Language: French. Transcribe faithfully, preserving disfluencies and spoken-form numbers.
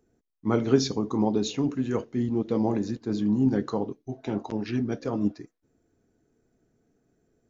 Malgré ces recommandations, plusieurs pays, notamment les États-Unis, n'accordent aucun congé maternité.